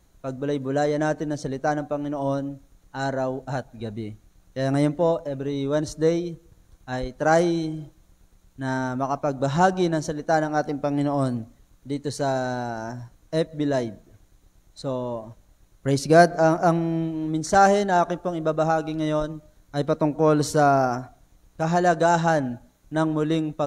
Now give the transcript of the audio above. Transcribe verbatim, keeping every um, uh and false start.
Pagbulay-bulayan natin ng salita ng Panginoon araw at gabi. Kaya ngayon po, every Wednesday, ay try na makapagbahagi ng salita ng ating Panginoon dito sa F B Live. So, praise God. Ang, ang mensahe na aking pong ibabahagi ngayon ay patungkol sa kahalagahan ng muling pag